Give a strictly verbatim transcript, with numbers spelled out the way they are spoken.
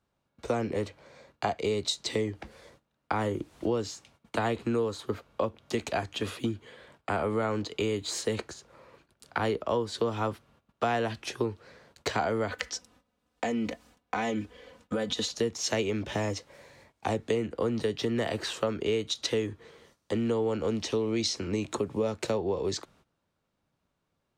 planted at age two. I was diagnosed with optic atrophy at around age six. I also have bilateral cataract and I'm registered sight impaired. I've been under genetics from age two and no one until recently could work out what was